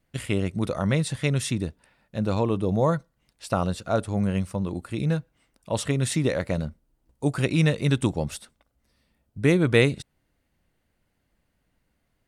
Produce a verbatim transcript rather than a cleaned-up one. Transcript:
regeer ik moet de Armeense genocide en de Holodomor, Stalins uithongering van de Oekraïne, als genocide erkennen. Oekraïne in de toekomst. B B B